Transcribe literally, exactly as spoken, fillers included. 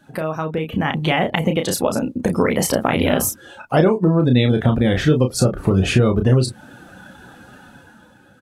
go, how big can that get? I think it just wasn't the greatest of ideas. I don't remember the name of the company. I should have looked this up before the show, but there was